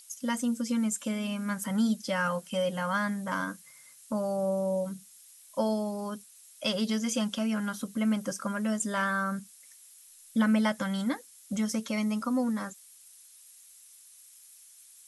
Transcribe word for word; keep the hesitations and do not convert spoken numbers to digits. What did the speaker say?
las infusiones que de manzanilla o que de lavanda o, o eh, ellos decían que había unos suplementos como lo es la, la melatonina. Yo sé que venden como unas